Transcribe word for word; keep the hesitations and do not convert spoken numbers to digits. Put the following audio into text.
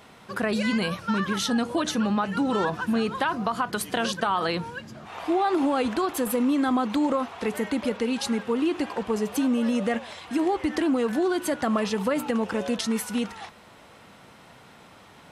Країни, ми більше не хочемо Мадуро. Ми і так багато страждали. Хуан Гуайдо – це заміна Мадуро. тридцятип'ятирічний політик, опозиційний лідер. Його підтримує вулиця та майже весь демократичний світ.